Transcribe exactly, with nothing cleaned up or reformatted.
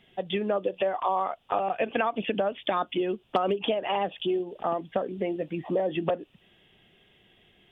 I do know that there are, uh, if an officer does stop you, um, he can't ask you um, certain things if he smells you, but